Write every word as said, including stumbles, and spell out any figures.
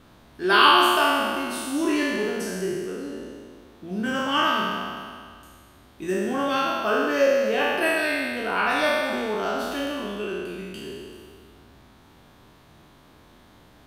லாபஸ்தானத்தில் சூரியன் புதன் சஞ்சரிப்பது உன்னதமான இதன் மூலமாக பல்வேறு ஏற்றங்களை நீங்கள் அடையக்கூடிய ஒரு அதிர்ஷ்டங்கள் உங்களுக்கு இருக்கிறது.